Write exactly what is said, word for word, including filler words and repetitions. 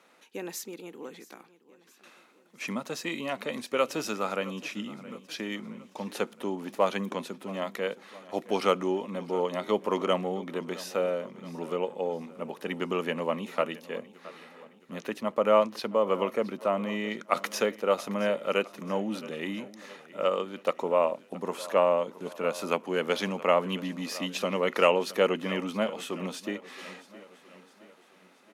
je nesmírně důležitá. Všímáte si i nějaké inspirace ze zahraničí při konceptu, vytváření konceptu nějakého pořadu nebo nějakého programu, kde by se mluvilo o, nebo který by byl věnovaný charitě? Mě teď napadá třeba ve Velké Británii akce, která se jmenuje Red Nose Day, taková obrovská, do které se zapojuje veřejnoprávní B B C, členové královské rodiny, různé osobnosti.